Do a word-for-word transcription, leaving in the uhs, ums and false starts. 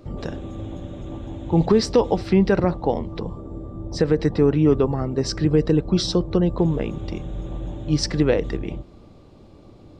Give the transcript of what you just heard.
Con questo ho finito il racconto. Se avete teorie o domande scrivetele qui sotto nei commenti. Iscrivetevi.